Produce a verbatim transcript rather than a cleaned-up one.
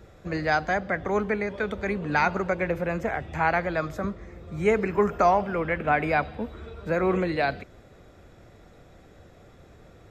मिल जाता है। पेट्रोल पे लेते हो तो करीब लाख रुपए का डिफरेंस है, अट्ठारह का लमसम। ये बिल्कुल टॉप लोडेड गाड़ी आपको ज़रूर मिल जाती है।